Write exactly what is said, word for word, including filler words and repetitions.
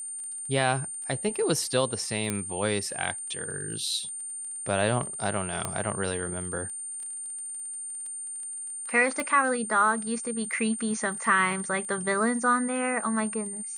Yeah, I think it was still the same voice actors, but I don't I don't know. I don't really remember. Courage the Cowardly Dog used to be creepy sometimes, like the villains on there. Oh my goodness.